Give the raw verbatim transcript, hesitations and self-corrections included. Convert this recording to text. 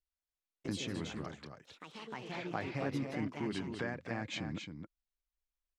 And she was right. I hadn't concluded that action